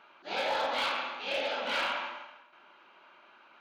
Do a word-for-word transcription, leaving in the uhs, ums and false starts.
Little Mac, Little Mac.